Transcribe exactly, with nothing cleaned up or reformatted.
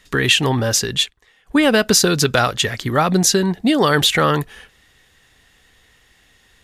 inspirational message. We have episodes about Jackie Robinson, Neil Armstrong,